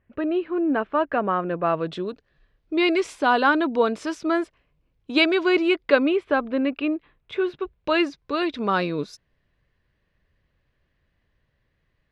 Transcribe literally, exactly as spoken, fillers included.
Company ہنٛد نفع کماونہٕ باوجود میٲنس سالانہٕ بونسس منٛز ییٚمہ ؤریہ کمی سپدنہٕ کنۍ چھس بہٕ پٔزۍ پٲٹھۍ مایوس۔